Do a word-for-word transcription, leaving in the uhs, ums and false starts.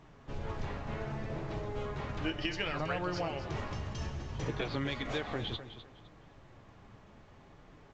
He's gonna run over one. It doesn't make a difference.